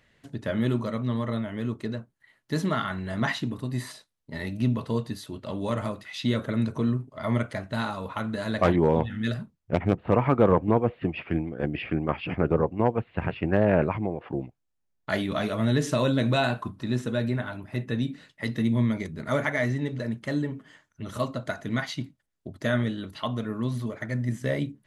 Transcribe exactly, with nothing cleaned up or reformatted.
بتعمله، جربنا مرة نعمله كده. تسمع عن محشي بطاطس؟ يعني تجيب بطاطس وتقورها وتحشيها والكلام ده كله، عمرك كلتها او حد قالك على ايوه، يعملها؟ احنا بصراحه جربناه، بس مش في الم... مش في المحشي، احنا جربناه بس حشيناه لحمه مفرومه. ايوه ايوه، انا لسه اقول لك بقى، كنت لسه بقى جينا على الحته دي. الحته دي مهمه جدا. اول حاجه عايزين نبدا نتكلم عن الخلطه بتاعت المحشي، وبتعمل بتحضر الرز والحاجات دي ازاي.